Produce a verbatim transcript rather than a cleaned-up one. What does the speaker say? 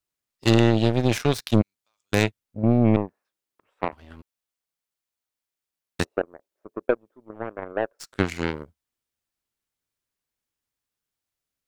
Et il y avait des choses qui me parlaient, mais sans rien. Spécialement. C'était pas du tout de moi dans l'axe que je